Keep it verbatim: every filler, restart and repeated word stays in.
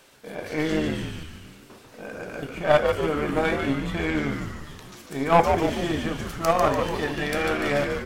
in uh, chapter relating to the offices of Christ in the earlier